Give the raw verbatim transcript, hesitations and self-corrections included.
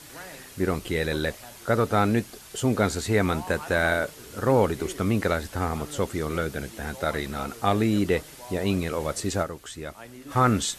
viron kielelle. Katsotaan nyt sun kanssa hieman tätä roolitusta, minkälaiset hahmot Sofi on löytänyt tähän tarinaan. Alide ja Ingel ovat sisaruksia. Hans